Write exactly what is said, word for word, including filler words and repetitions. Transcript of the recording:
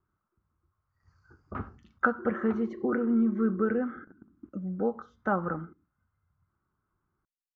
Как проходить уровни выборы в бокс Тавро?